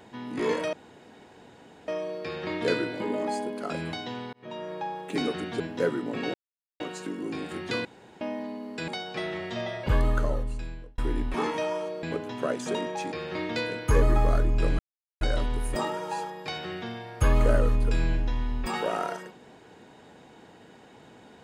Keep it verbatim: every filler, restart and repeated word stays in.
Yeah. Everyone wants the title. King of the jungle. Everyone wants to rule the jungle. It costs a pretty penny, but the price ain't cheap. And everybody don't have the funds. Character, pride.